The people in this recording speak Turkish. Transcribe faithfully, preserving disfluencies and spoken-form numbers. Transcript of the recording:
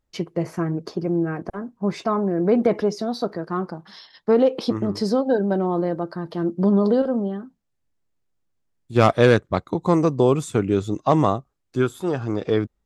Çift desenli kilimlerden hoşlanmıyorum. Beni depresyona sokuyor kanka. Böyle Hı hı. hipnotize oluyorum ben o halaya bakarken. Bunalıyorum ya. Ya evet bak o konuda doğru söylüyorsun ama diyorsun ya hani evde